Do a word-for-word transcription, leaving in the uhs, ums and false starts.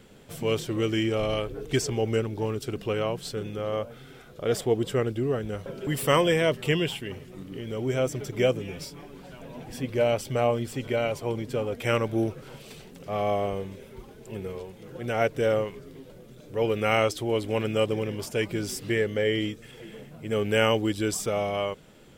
For us to really uh, get some momentum going into the playoffs, and uh, that's what we're trying to do right now. We finally have chemistry. You know, we have some togetherness. You see guys smiling, you see guys holding each other accountable. Um, you know, we're not out there rolling eyes towards one another when a mistake is being made. You know, now we're just uh,